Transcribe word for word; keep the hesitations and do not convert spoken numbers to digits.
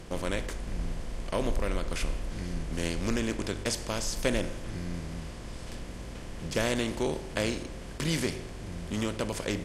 moo fa nekk aw ma problème ak Auchan mais mën nañ leen utal espace feneen jaay nañ ko ay privé ñu ñëw tabax fa ay